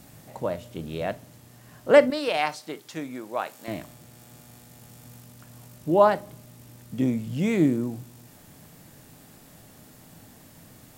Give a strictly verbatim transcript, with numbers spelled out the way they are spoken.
question yet. Let me ask it to you right now. What do you